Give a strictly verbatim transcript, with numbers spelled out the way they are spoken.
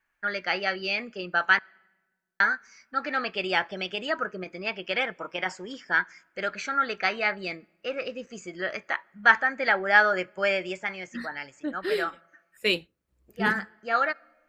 no le caía bien, que mi papá no que no me quería, que me quería porque me tenía que querer, porque era su hija, pero que yo no le caía bien. Es, es difícil, está bastante elaborado después de diez años de psicoanálisis, ¿no? Pero sí. Ya, y ahora